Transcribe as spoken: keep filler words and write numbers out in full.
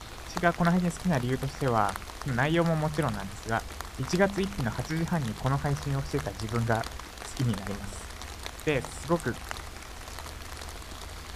私がこの配信好きな理由としては、内容ももちろんなんですが、いちがつついたちのはちじはんにこの配信をしてた自分が好きになります。で、すごく